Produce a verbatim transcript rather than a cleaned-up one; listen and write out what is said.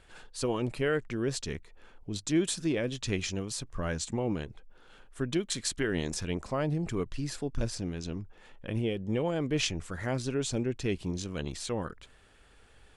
so uncharacteristic was due to the agitation of a surprised moment, for Duke's experience had inclined him to a peaceful pessimism, and he had no ambition for hazardous undertakings of any sort.